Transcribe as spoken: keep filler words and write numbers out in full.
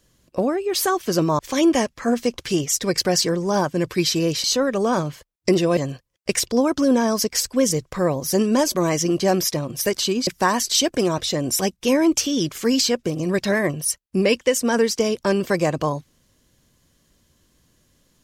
Or yourself as a mom. Find that perfect piece to express your love and appreciation. Sure to love. Enjoy it. Explore Blue Nile's exquisite pearls and mesmerizing gemstones that she's fast shipping options like guaranteed free shipping and returns. Make this Mother's Day unforgettable.